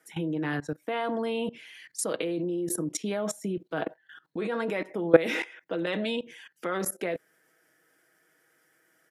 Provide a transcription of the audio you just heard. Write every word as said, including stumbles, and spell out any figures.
hanging out as a family. So it needs some T L C, but we're going to get through it. But let me first get